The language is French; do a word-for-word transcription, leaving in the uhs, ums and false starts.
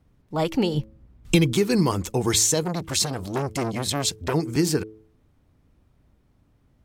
Like me. In a given month, over seventy percent of LinkedIn users don't visit